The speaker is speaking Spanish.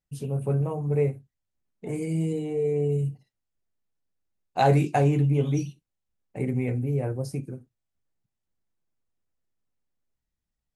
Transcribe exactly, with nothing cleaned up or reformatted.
se me fue el nombre. Eh, Air- Airbnb, Airbnb, algo así creo.